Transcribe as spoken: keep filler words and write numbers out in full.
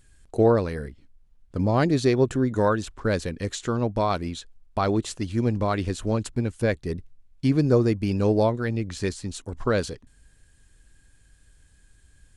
Corollary. The mind is able to regard as present external bodies by which the human body has once been affected, even though they be no longer in existence or present.